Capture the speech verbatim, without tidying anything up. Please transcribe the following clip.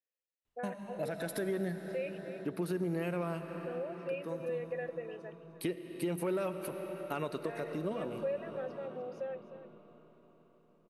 La sacaste bien. Sí, eh. Yo puse Minerva. no, Qué sí, sí sabía que era tonto. Artemisa. ¿Quién, quién fue la... f- Ah, no, te toca a ti, ¿no? A ¿Quién mí. fue la más famosa?